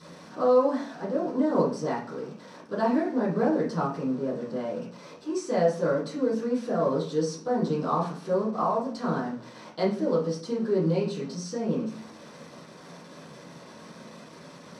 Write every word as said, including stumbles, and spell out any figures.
Oh, I don't know exactly, but I heard my brother talking the other day. He says there are two or three fellows just sponging off of Philip all the time, and Philip is too good-natured to say anything.